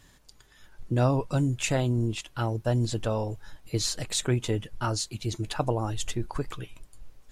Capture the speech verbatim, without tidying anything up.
No unchanged albendazole is excreted as it is metabolized too quickly.